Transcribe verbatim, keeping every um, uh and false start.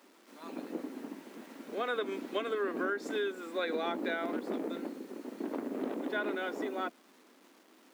One of the one of the reverses is like locked out or something. Which I don't know. I've seen lots.